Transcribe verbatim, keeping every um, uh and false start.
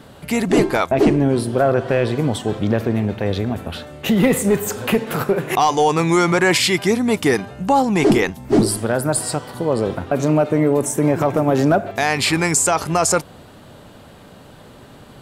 Кербеков. Әкемнің өзі бір ағырет таяқ жегем, осы болып биллиард ойнаймын деп таяқ жегем айтпақшы. Есіме түсіп кетті ғой. Ал оның өмірі шекер мекен, бал мекен. Біз біраз нәрсе саттық қой базарда. жиырма теңге, отыз теңге қалтама жинап. Әншінің сахна сырт